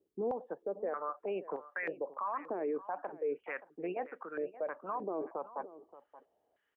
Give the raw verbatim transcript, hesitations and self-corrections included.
Mūsu sociālo tīklu Facebook kontā jūs atradīsiet vietu, kur jūs varat nobalsot par